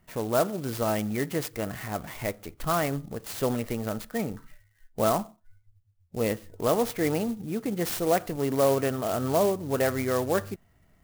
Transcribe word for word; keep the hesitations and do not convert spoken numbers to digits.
For level design, you're just going to have a hectic time with so many things on screen. Well, with level streaming, you can just selectively load and unload whatever you're working